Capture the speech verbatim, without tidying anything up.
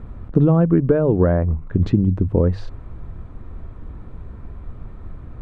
"The library bell rang," continued the voice.